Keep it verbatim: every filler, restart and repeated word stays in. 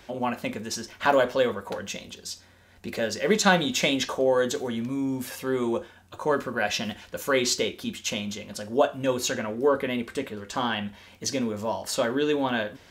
I want to think of this as how do I play over chord changes? Because every time you change chords or you move through a chord progression, the phrase state keeps changing. It's like what notes are going to work at any particular time is going to evolve. So I really want to